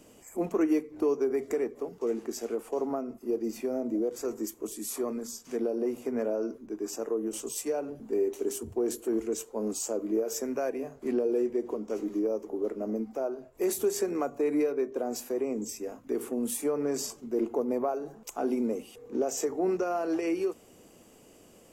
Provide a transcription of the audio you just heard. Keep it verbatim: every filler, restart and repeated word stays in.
un proyecto de decreto por el que se reforman y adicionan diversas disposiciones de la Ley General de Desarrollo Social, de Presupuesto y Responsabilidad Hacendaria y la Ley de Contabilidad Gubernamental. Esto es en materia de transferencia de funciones del Coneval al INEGI. La segunda ley